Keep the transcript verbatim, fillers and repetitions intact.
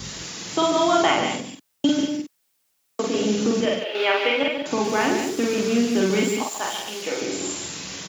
So lower back pain will be included in your fitness program to reduce the risk of such injuries.